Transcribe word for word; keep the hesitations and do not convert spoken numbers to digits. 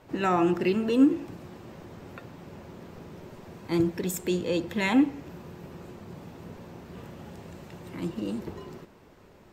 long green bean and crispy eggplant right here.